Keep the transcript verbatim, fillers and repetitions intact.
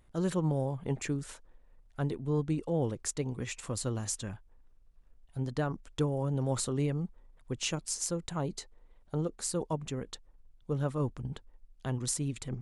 A little more, in truth, and it will be all extinguished for Sir Leicester. And the damp door in the mausoleum, which shuts so tight and looks so obdurate, will have opened and received him.